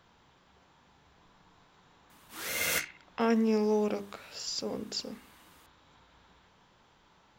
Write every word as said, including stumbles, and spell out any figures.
ани лорак солнце